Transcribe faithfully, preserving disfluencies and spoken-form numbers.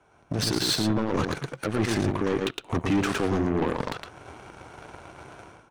This is symbolic of everything great or beautiful in the world.